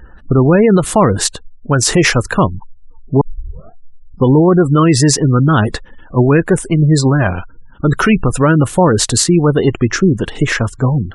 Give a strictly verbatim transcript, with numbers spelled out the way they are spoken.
But away in the forest, whence Hish hath come, the Lord of noises in the night awaketh in his lair, and creepeth round the forest to see whether it be true that Hish hath gone.